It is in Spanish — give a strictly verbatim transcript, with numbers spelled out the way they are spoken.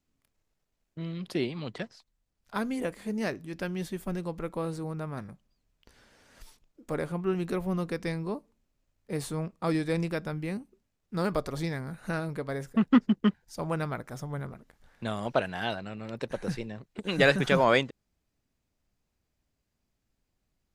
Mm, sí, muchas. Ah, mira, qué genial. Yo también soy fan de comprar cosas de segunda mano. Por ejemplo, el micrófono que tengo es un Audio-Técnica también. No me patrocinan, ¿ah? Aunque parezca. Son buena marca, son buena marca. No, para nada, no, no, no te patrocinan. Ya lo he escuchado como veinte.